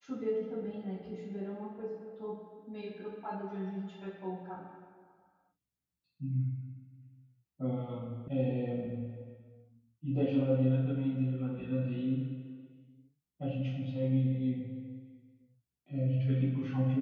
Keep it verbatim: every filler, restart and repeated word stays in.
chuveiro também, né? Que chuveiro é uma coisa que eu tô meio preocupada de onde a gente vai colocar. Sim. Ah, é, e da geladeira também, da geladeira daí a gente consegue, é, a gente vai ter que puxar um fio